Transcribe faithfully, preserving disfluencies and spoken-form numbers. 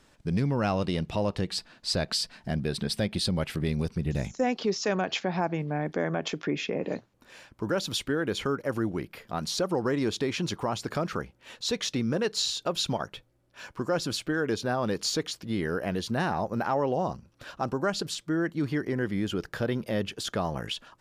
The New Morality in Politics, Sex, and Business. Thank you so much for being with me today. Thank you so much for having me. I very much appreciate it. Progressive Spirit is heard every week on several radio stations across the country. sixty minutes of smart. Progressive Spirit is now in its sixth year and is now an hour long. On Progressive Spirit, you hear interviews with cutting-edge scholars,